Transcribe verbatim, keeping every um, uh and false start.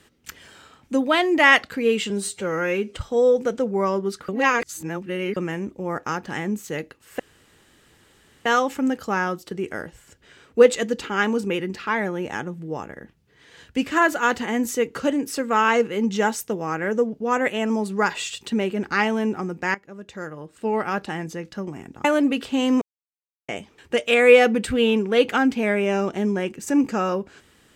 The Wendat creation story told that the world was created, woman, or Ata and Sik, fell from the clouds to the earth, which at the time was made entirely out of water. Because Ata and Sik couldn't survive in just the water, the water animals rushed to make an island on the back of a turtle for Ata and Sik to land on. The island became the area between Lake Ontario and Lake Simcoe,